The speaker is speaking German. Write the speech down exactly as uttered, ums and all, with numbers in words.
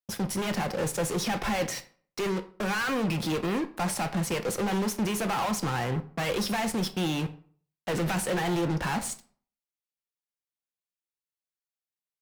was funktioniert hat, ist, dass ich habe halt den Rahmen gegeben, was da passiert ist. Und dann mussten die es aber ausmalen. Weil ich weiß nicht wie, also was in ein Leben passt.